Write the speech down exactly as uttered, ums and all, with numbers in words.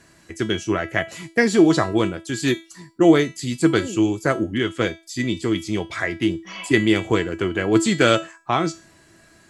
这本书来看。但是我想问了，就是若薇，其实这本书在五月份其实你就已经有排定见面会了，对不对？我记得好像